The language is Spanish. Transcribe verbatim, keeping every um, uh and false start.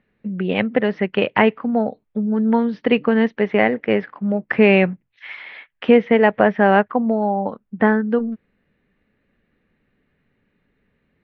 Bien, pero sé que hay como un monstruico en especial que es como que, que se la pasaba como dando